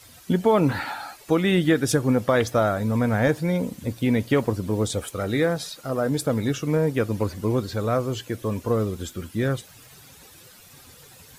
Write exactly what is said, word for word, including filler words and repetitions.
Λοιπόν, πολλοί ηγέτες έχουν πάει στα Ηνωμένα Έθνη, εκεί είναι και ο Πρωθυπουργός της Αυστραλίας, αλλά εμείς θα μιλήσουμε για τον Πρωθυπουργό της Ελλάδος και τον Πρόεδρο της Τουρκίας,